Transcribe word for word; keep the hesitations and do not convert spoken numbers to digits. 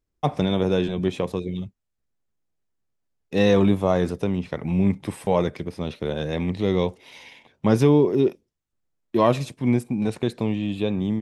Mata, né, na verdade, né, o Bestial sozinho, né? É, o Levi, exatamente, cara. Muito foda aquele personagem, cara. É, é muito legal. Mas eu, eu, eu acho que, tipo, nesse- nessa questão de, de anime.